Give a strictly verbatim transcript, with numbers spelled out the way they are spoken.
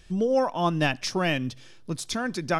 More on that trend, let's turn to Doctor